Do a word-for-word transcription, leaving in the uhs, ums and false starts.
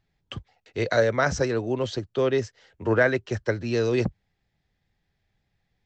Eh, además, hay algunos sectores rurales que hasta el día de hoy